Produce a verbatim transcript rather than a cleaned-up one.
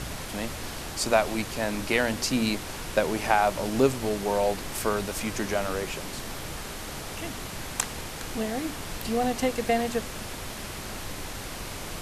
so that we can guarantee that we have a livable world for the future generations. Okay. Larry, do you want to take advantage of